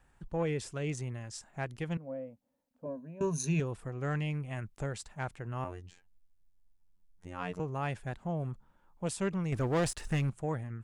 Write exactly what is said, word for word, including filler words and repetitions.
Boyish laziness had given way to a real zeal for learning and thirst after knowledge. The idle life at home was certainly the worst thing for him,